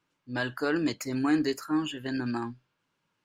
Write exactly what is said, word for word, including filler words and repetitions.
Malcolm est témoin d'étranges événements.